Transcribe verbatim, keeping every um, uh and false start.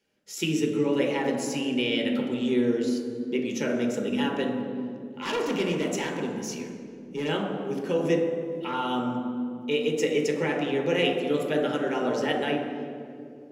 sees a girl they haven't seen in a couple years, maybe you try to make something happen. I don't think any of that's happening this year, you know, with COVID. Um, it, it's, a, it's a crappy year, but hey, if you don't spend one hundred dollars that night,